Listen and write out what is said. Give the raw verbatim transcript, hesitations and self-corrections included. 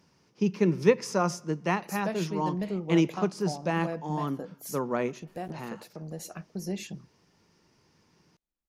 He convicts us that that path is wrong, and he puts us back on the right path. From this acquisition.